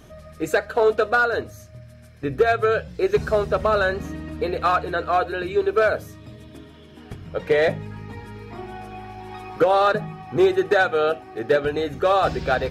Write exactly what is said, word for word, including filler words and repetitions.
It's a counterbalance. The devil is a counterbalance in the art in an ordinary universe. Okay? God needs the devil, the devil needs God, because they